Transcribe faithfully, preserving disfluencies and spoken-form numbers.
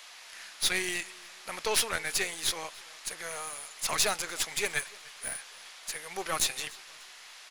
所以，那么多数人呢建议说，这个朝向这个重建的，呃，这个目标前进。